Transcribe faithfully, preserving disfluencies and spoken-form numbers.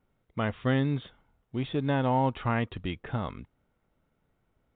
My friends, we should not all try to become